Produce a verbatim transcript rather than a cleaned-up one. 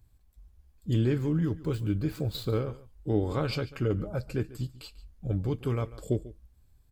Il évolue au poste de défenseur au Raja Club Athletic en Botola Pro.